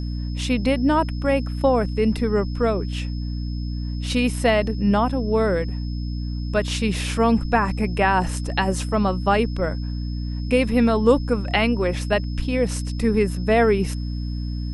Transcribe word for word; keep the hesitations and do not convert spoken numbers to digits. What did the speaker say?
She did not break forth into reproach. She said not a word, but she shrunk back aghast as from a viper, gave him a look of anguish that pierced to his very soul.